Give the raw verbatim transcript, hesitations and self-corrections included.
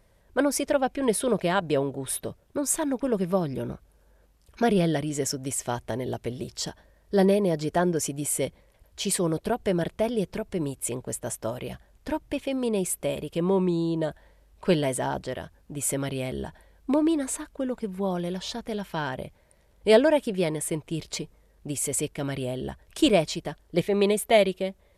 Ma non si trova più nessuno che abbia un gusto, non sanno quello che vogliono. Mariella rise soddisfatta nella pelliccia. La nene, agitandosi, disse: «Ci sono troppe martelli e troppe mizzi in questa storia, troppe femmine isteriche, Momina». «Quella esagera», disse Mariella. «Momina sa quello che vuole, lasciatela fare». «E allora chi viene a sentirci?» disse secca Mariella. «Chi recita? Le femmine isteriche?»